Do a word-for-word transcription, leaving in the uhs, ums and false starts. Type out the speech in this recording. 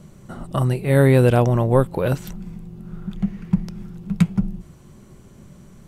on the area that I want to work with.